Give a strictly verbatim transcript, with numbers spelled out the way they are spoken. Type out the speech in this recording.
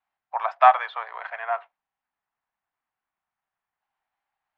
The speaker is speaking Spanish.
por las tardes o en general.